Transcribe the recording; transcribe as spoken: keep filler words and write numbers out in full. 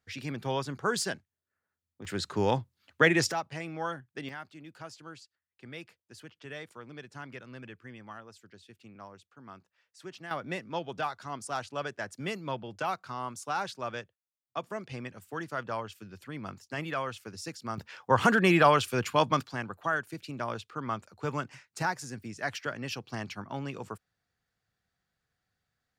She came and told us in person, which was cool. Ready to stop paying more than you have to? New customers can make the switch today. For a limited time, get unlimited premium wireless for just fifteen dollars per month. Switch now at mintmobile.com slash love it. That's mintmobile.com slash love it. Upfront payment of forty-five dollars for the three months, ninety dollars for the six month, or one hundred eighty dollars for the twelve month plan. Required fifteen dollars per month equivalent. Taxes and fees extra. Initial plan term only. Over